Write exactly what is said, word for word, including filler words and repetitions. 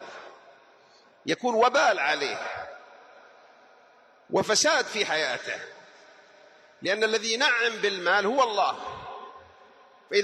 يكون وبال عليه وفساد في حياته، لأن الذي ينعم بالمال هو الله.